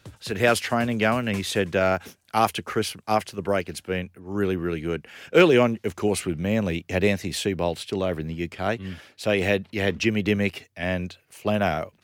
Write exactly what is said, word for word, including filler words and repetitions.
I said, how's training going? And he said, uh, after Christmas, after the break, it's been really, really good. Early on, of course, with Manly, you had Anthony Seibold still over in the U K. Mm. So you had you had Jimmy Dimmick and Flano.